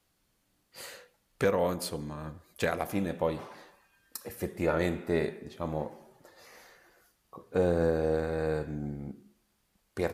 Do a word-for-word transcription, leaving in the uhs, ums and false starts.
Però, insomma, cioè alla fine poi effettivamente, diciamo, ehm, per